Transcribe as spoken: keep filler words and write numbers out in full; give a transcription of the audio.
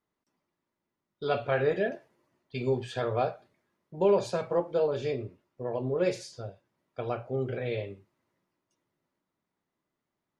La perera, tinc observat, vol estar a prop de la gent, però la molesta que la conreen.